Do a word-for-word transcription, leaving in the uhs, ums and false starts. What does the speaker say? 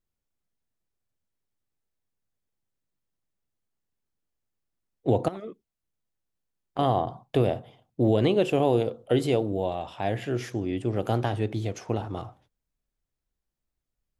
我刚啊，对，我那个时候，而且我还是属于就是刚大学毕业出来嘛。